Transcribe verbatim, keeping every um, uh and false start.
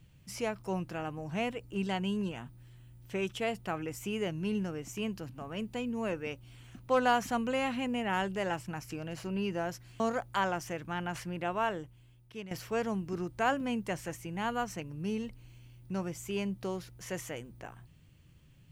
contra la mujer y la niña, fecha establecida en mil novecientos noventa y nueve por la Asamblea General de las Naciones Unidas por a las hermanas Mirabal, quienes fueron brutalmente asesinadas en mil novecientos sesenta.